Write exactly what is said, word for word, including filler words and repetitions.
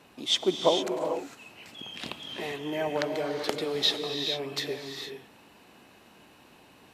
squid pole. And now what I'm going to do is I'm going to